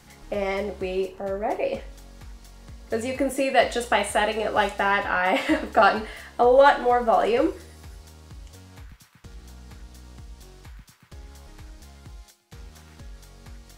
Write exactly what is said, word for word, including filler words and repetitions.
and we are ready. As you can see that just by setting it like that, I have gotten a lot more volume.